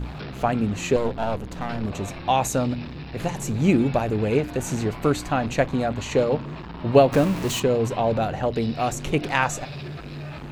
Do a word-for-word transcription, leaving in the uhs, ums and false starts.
finding the show all the time, which is awesome. If that's you, by the way, if this is your first time checking out the show, welcome. This show is all about helping us kick ass